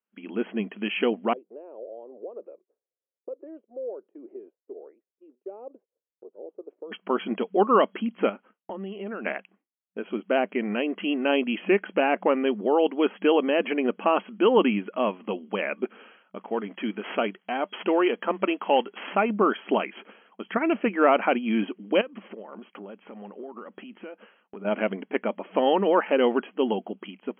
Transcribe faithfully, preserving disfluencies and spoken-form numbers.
be listening to this show right now on one of them. But there's more to his story. Steve Jobs was also the first person to order a pizza on the internet. This was back in nineteen ninety-six, back when the world was still imagining the possibilities of the web. According to the site App Story, a company called CyberSlice was trying to figure out how to use web forms to let someone order a pizza without having to pick up a phone or head over to the local pizza